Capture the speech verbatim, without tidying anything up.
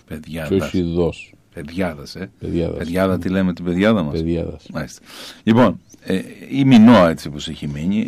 Ποιος ειδός? Παιδιάδας, ε. Παιδιάδας. Παιδιάδα, τι λέμε την παιδιάδα μας? Παιδιάδας. Μάλιστα. Λοιπόν, ε, η Μινώα έτσι όπως έχει μείνει,